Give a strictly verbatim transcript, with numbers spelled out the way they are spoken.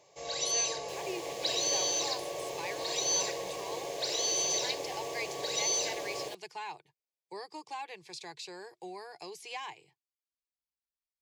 Cloud, Oracle Cloud Infrastructure, or O C I.